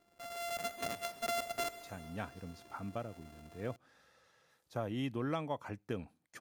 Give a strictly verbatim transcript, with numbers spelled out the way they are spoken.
않냐 이러면서 반발하고 있는데요. 자, 이 논란과 갈등